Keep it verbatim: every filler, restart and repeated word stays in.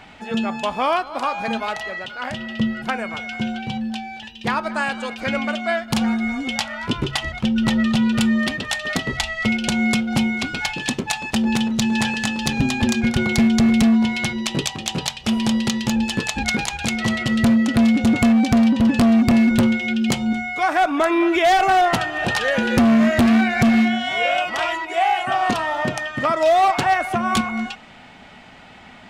का बहुत बहुत धन्यवाद किया जाता है। धन्यवाद। क्या बताया चौथे नंबर पे? कहे मंगेरा मंगेरा करो ऐसा